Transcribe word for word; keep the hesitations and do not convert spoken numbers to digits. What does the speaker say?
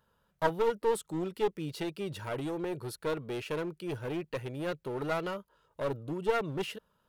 अव्वल तो स्कूल के पीछे की झाड़ियों में घुसकर बेशर्म की हरी टहनियाँ तोड़ लाना, और दूजा मिश्र